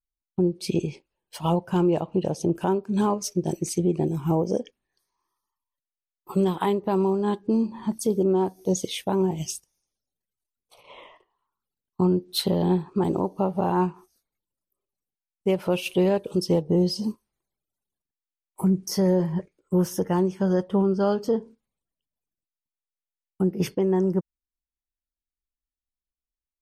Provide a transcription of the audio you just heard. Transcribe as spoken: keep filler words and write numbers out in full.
Und die Frau kam ja auch wieder aus dem Krankenhaus und dann ist sie wieder nach Hause. Und nach ein paar Monaten hat sie gemerkt, dass sie schwanger ist. Und äh, mein Opa war sehr verstört und sehr böse und äh, wusste gar nicht, was er tun sollte. Und ich bin dann